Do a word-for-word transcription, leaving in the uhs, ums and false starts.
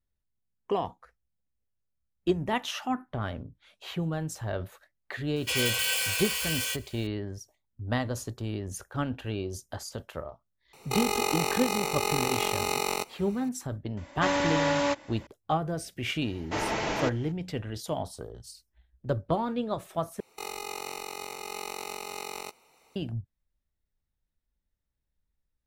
clock. In that short time, humans have created different cities, megacities, countries, et cetera. Due to increasing population, humans have been battling with other species for limited resources. The burning of fossil